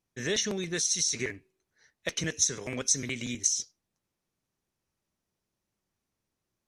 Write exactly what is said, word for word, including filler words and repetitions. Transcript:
D acu i as-tt-iseggren akken ad tebɣu ad temlil yid-s?